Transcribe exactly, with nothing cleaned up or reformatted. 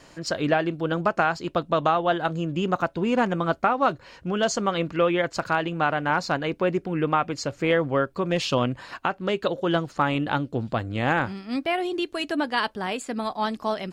Sa ilalim po ng batas, ipagpabawal ang hindi makatwiran ng mga tawag mula sa mga employer at sakaling maranasan ay pwede pong lumapit sa Fair Work Commission at may kaukulang fine ang kumpanya. Mm-hmm. Pero hindi po ito mag-a-apply sa mga on-call employees